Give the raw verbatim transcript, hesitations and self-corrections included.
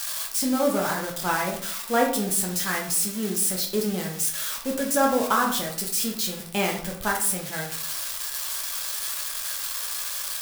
To Nova I replied, liking sometimes to use such idioms, with the double object of teaching and perplexing her.